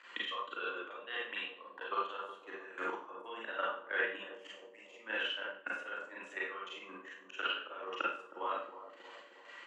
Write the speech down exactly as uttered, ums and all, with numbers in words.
I od pandemii, od tego czasu, kiedy wybuchła wojna w Ukrainie, widzimy, że coraz więcej rodzin przeżywa różne sytuacje.